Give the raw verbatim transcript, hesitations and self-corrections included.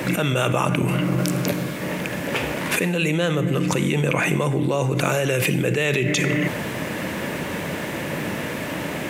أما بعد، فإن الإمام ابن القيم رحمه الله تعالى في المدارج